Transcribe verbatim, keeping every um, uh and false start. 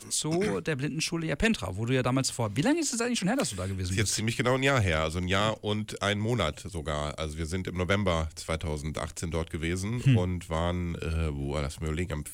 zu der Blindenschule Japentra, wo du ja damals vor, wie lange ist es eigentlich schon her, dass du da gewesen bist? Das ist jetzt ziemlich genau ein Jahr her, also ein Jahr und ein Monat sogar. Also wir sind im November zweitausendachtzehn dort gewesen hm. und waren, äh, wo war das, mir überlegen, am